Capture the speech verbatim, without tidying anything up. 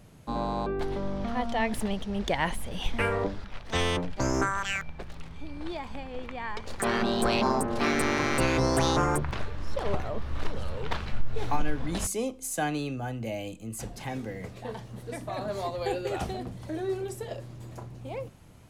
Hot dog's making me gassy. Yeah, hey, yeah. Hello. Hello. On a recent sunny Monday in September. Just follow him all the way to the bathroom. Where do we want to sit? Here.